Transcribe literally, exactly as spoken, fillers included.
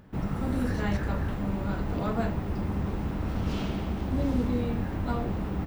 ก็ดีใจกับโทอะแต่ว่าแบบไม่รู้ดีเรา